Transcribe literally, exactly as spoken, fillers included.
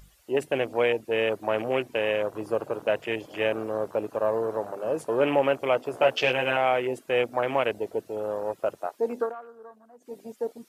Este nevoie de mai multe resorturi de acest gen pe litoralul românesc. În momentul acesta cererea este mai mare decât oferta. Pe litoralul românesc există puține